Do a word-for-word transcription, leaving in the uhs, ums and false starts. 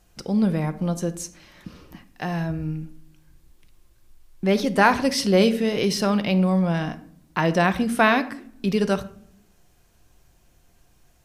het onderwerp. Omdat het... Um, weet je, het dagelijkse leven is zo'n enorme uitdaging vaak. Iedere dag